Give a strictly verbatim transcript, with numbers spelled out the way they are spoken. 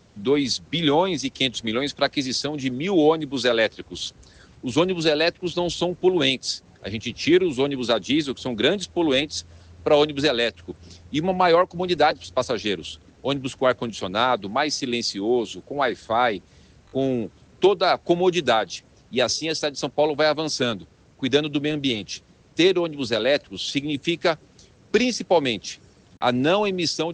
dois bilhões e quinhentos milhões para aquisição de mil ônibus elétricos. Os ônibus elétricos não são poluentes. A gente tira os ônibus a diesel, que são grandes poluentes, para ônibus elétrico. E uma maior comodidade para os passageiros. Ônibus com ar-condicionado, mais silencioso, com Wi-Fi, com toda a comodidade. E assim a cidade de São Paulo vai avançando, cuidando do meio ambiente. Ter ônibus elétricos significa, principalmente, a não emissão